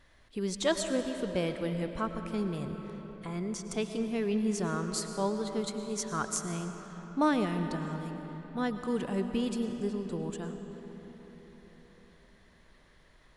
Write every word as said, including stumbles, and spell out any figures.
He was just ready for bed when her papa came in, and, taking her in his arms, folded her to his heart, saying, "My own darling, my good, obedient little daughter."